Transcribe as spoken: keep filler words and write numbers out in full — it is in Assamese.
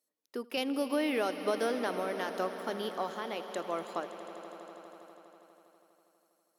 টোকেন গগৈৰ ৰদবদল নামৰ নাটকখনি অহা নাট্যবৰ্ষত